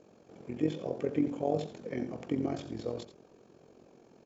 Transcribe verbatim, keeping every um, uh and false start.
reduce operating costs, and optimize resources.